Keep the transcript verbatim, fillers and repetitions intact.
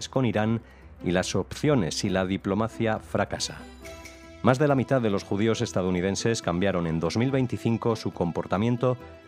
con Irán y las opciones si la diplomacia fracasa. Más de la mitad de los judíos estadounidenses cambiaron en dos mil veinticinco su comportamiento